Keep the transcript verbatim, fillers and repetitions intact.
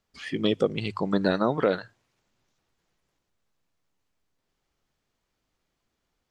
Filme aí pra me recomendar, não, brother?